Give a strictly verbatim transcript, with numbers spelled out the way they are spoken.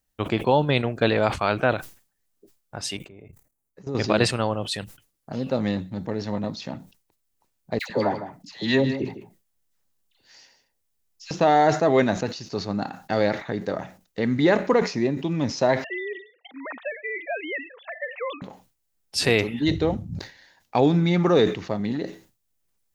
Lo que come nunca le va a faltar, así que Eso me sí, parece una buena opción. a mí también me parece buena opción. Ahí te va. Siguiente. Esta Está, está buena, está chistosona. A ver, ahí te va. Enviar por accidente un mensaje Sí, cachondito a un miembro de tu familia